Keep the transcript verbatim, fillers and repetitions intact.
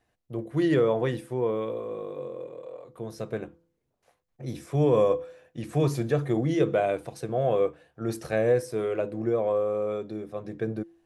Donc oui, euh, en vrai, il faut... euh, comment ça s'appelle? Il faut, euh, il faut se dire que oui, bah, forcément, euh, le stress, euh, la douleur euh, de, enfin, des peines de